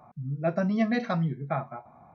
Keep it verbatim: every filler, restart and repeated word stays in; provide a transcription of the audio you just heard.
แล้วตอนนี้ยังได้ทำอยู่หรือเปล่าครับ